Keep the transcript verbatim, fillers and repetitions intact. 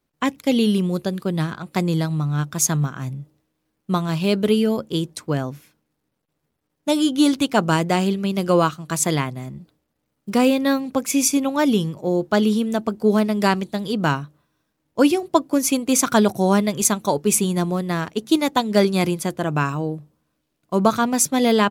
at kalilimutan ko na ang kanilang mga kasamaan. Mga Hebreo eight twelve. Nagigilty ka ba dahil may nagawa kang kasalanan? Gaya ng pagsisinungaling o palihim na pagkuha ng gamit ng iba, o yung pagkonsinti sa kalokohan ng isang kaopisina mo na ikinatanggal niya rin sa trabaho. O baka mas malala